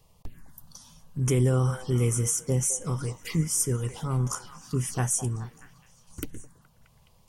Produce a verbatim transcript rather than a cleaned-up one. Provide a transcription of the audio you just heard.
Dès lors, les espèces auraient pu se répandre plus facilement.